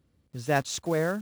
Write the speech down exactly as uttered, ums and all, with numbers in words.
Is that square?